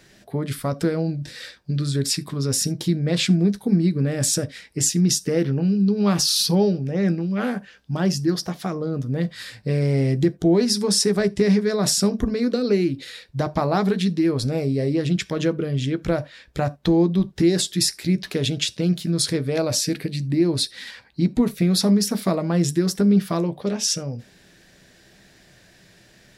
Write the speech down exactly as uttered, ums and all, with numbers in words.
De fato é um, um dos versículos assim que mexe muito comigo, né? Essa, esse mistério, não, não há som, né? Não há mais Deus está falando, né? É, depois você vai ter a revelação por meio da lei, da palavra de Deus, né? E aí a gente pode abranger para todo o texto escrito que a gente tem que nos revela acerca de Deus. E por fim o salmista fala, mas Deus também fala ao coração.